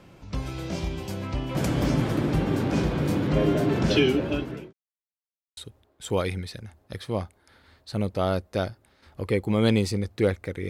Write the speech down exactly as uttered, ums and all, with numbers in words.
Sua ihmisenä, eikö vaan? Sanotaan, että okei, kun mä menin sinne työkkäriin